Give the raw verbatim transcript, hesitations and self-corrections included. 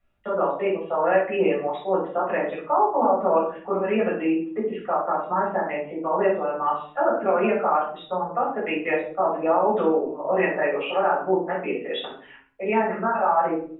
Tādās tīkla S L V pieejamos slodzes aprēķinu kalkulātoru, kur var ievadīt tipiskākās mājsaimniecībā lietojamās elektroiekārtas un paskatīties, kādu jaudu orientējošu varētu būt nepieciešams. Ir jāņem vērā arī